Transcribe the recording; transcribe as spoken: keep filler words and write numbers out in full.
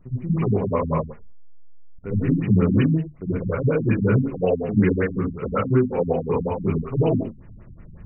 Additionally, the data is then also be elected adapted of the